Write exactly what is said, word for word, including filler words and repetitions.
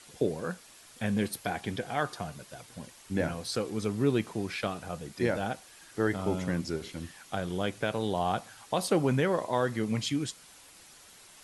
pour, and it's back into our time at that point. Yeah. You know, so it was a really cool shot how they did yeah. that. Very cool um, transition. I like that a lot. Also, when they were arguing, when she was